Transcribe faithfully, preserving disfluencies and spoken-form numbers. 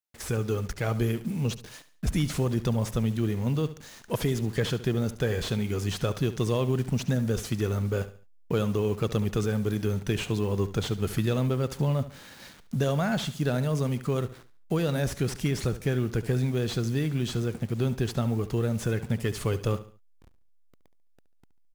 Excel dönt kb. Most ezt így fordítom azt, amit Gyuri mondott. A Facebook esetében ez teljesen igaz is. Tehát, hogy ott az algoritmus nem vesz figyelembe olyan dolgokat, amit az emberi döntéshozó adott esetben figyelembe vett volna. De a másik irány az, amikor olyan eszközkészlet került a kezünkbe, és ez végül is ezeknek a döntéstámogató rendszereknek egyfajta